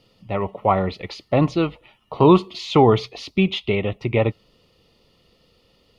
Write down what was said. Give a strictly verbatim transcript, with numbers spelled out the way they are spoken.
that requires expensive, closed-source speech data to get a